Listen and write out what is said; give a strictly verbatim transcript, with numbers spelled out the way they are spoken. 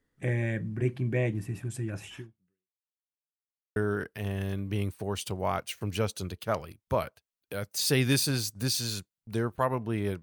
É, Breaking Bad, não sei se você já assistiu. And being forced to watch from Justin to Kelly, but I'd say this is this is they're probably a